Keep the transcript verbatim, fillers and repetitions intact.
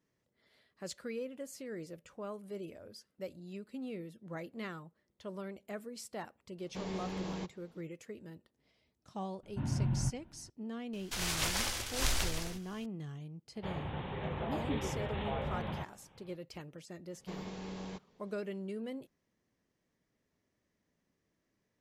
has created a series of twelve videos that you can use right now to learn every step to get your loved one to agree to treatment. Call eight six six, nine eight nine, four zero nine nine today and say the word podcast to get a ten percent discount. Or go to Newman